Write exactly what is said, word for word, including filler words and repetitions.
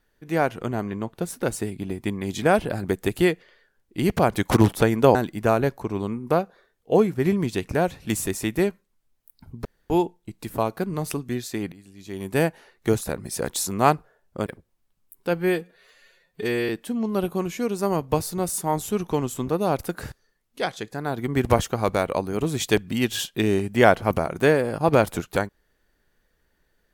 Diğer önemli noktası da sevgili dinleyiciler, elbette ki İYİ Parti kurultayında İdare Kurulu'nda oy verilmeyecekler listesiydi. Bu ittifakın nasıl bir seyir izleyeceğini de göstermesi açısından önemli. Tabii e, tüm bunları konuşuyoruz ama basına sansür konusunda da artık gerçekten her gün bir başka haber alıyoruz. İşte bir e, diğer haberde Habertürk'ten